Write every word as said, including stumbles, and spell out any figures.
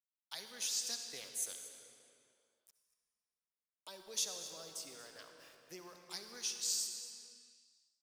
Irish step dancer. I wish I was lying to you right now. They were Irish